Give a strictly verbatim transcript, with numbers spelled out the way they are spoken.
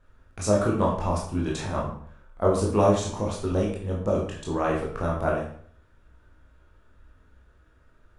As I could not pass through the town, I was obliged to cross the lake in a boat to arrive at Plainpalais.